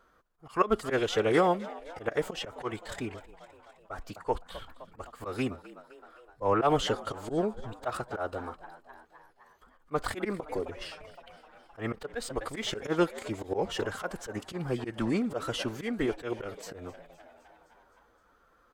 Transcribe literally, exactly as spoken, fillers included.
אנחנו לא בטבריה של היום, אלא איפה שהכל התחיל, בעתיקות, בקברים, בעולם אשר קברו מתחת לאדמה. מתחילים בקודש. אני מטפס בכביש של עבר קברו של אחד הצדיקים הידועים והחשובים ביותר בארצנו.